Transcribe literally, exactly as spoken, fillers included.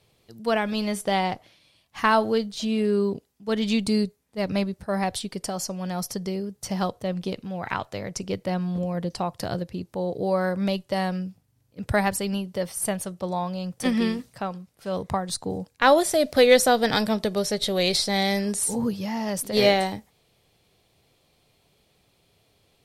what I mean is that how would you, what did you do that maybe perhaps you could tell someone else to do to help them get more out there, to get them more to talk to other people, or make them, perhaps they need the sense of belonging to mm-hmm. become, feel a part of school? I would say put yourself in uncomfortable situations. Oh, yes. Yeah.